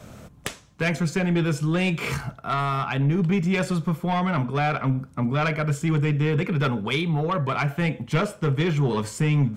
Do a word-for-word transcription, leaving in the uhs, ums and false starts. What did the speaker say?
Thanks for sending me this link. Uh, I knew B T S was performing. I'm glad. I'm. I'm glad I got to see what they did. They could have done way more, but I think just the visual of seeing